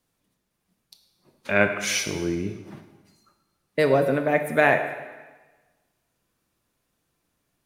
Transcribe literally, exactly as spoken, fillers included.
Actually It wasn't a back-to-back.